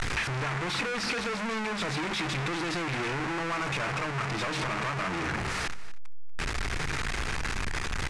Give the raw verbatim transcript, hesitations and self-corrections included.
¿Vos crees que esos niños así chiquitos de ese video no van a quedar traumatizados para toda la vida?